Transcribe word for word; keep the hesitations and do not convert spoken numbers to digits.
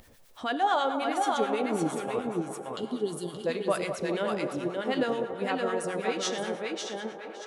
حالا میرسی جلوی میز. اگه رزرو داری با اطمینان بگی. Hello, we have a reservation.